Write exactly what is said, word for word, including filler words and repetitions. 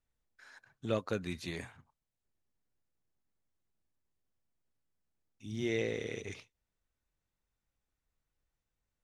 Lock कर दीजिए। ये